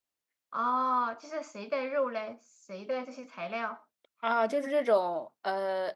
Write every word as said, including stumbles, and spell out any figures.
哦，就是谁带肉嘞？谁带这些材料？啊，就是这种，呃，